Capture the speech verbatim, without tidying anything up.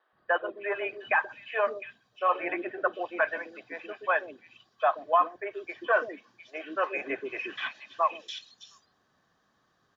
doesn't really capture the realities in the post-pandemic situation when the one page itself needs the redistribution. Now,